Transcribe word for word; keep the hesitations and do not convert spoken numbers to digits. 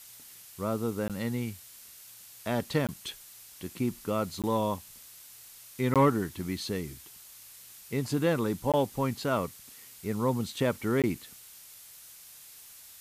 rather than any attempt to keep God's law in order to be saved. Incidentally, Paul points out in Romans chapter eight